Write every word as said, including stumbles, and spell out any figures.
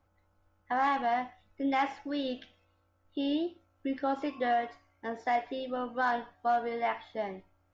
However, the next week, he reconsidered and said he would run for re-election.